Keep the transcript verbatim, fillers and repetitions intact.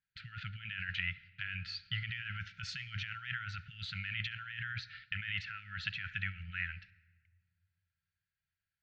worth of wind energy, and you can do that with a single generator as opposed to many generators and many towers that you have to do on land.